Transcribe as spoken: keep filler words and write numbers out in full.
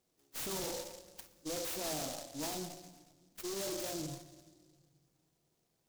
So let's uh, run through it again